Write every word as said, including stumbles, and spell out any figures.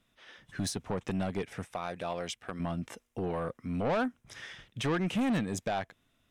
who support the Nugget for five dollars per month or more. Jordan Cannon is back